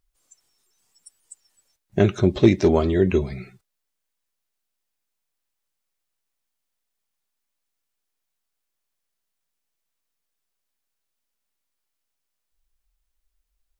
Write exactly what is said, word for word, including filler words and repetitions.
and complete the one you're doing.